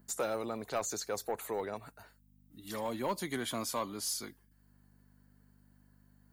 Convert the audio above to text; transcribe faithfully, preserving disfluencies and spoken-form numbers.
Det är väl den klassiska sportfrågan. Ja, jag tycker det känns alldeles